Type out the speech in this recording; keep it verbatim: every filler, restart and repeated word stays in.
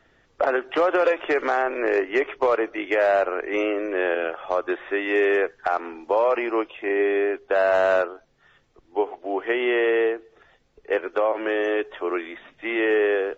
بله، جا داره که من یک بار دیگر این حادثه غمباری رو که در بحبوحه اقدام تروریستی